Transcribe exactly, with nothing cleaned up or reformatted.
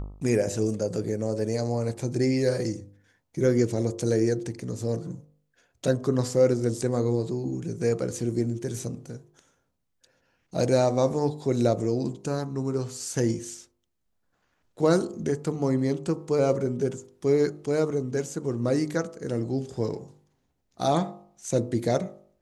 Mira, ese es un dato que no teníamos en esta trivia y creo que para los televidentes que no son tan conocedores del tema como tú, les debe parecer bien interesante. Ahora vamos con la pregunta número seis. ¿Cuál de estos movimientos puede aprender, puede, puede aprenderse por Magikarp en algún juego? A. Salpicar.